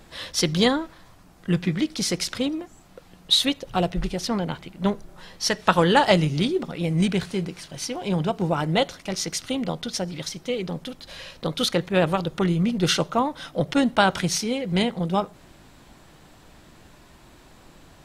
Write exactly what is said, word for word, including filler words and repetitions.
C'est bien le public qui s'exprime suite à la publication d'un article. Donc, cette parole-là, elle est libre, il y a une liberté d'expression, et on doit pouvoir admettre qu'elle s'exprime dans toute sa diversité et dans tout, dans tout ce qu'elle peut avoir de polémique, de choquant. On peut ne pas apprécier, mais on doit